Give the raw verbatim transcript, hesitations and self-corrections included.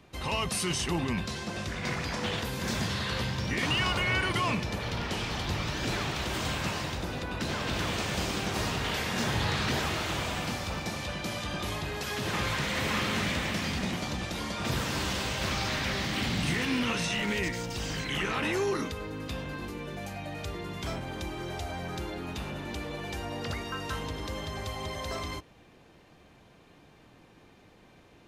カークス将軍ゲニア・レールガン。厳なじめやりおる。